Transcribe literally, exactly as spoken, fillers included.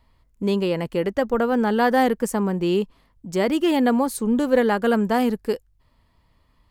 நீங்க எனக்கு எடுத்த புடவ நல்லா தான் இருக்கு சம்பந்தி, ஜரிகை என்னமோ சுண்டு விரல் அகலம் தான் இருக்கு.